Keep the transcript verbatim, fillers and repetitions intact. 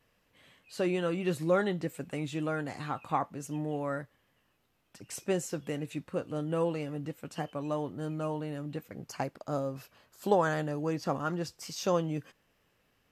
So, you know, you're just learning different things. You learn that how carpet is more expensive than if you put linoleum and different type of linoleum, different type of floor. And I know what you're talking about. I'm just showing you